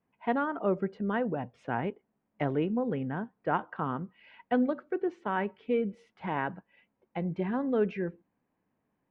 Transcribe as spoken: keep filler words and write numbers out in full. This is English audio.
head on over to my website, ellie molina dot com, and look for the SciKids tab and download your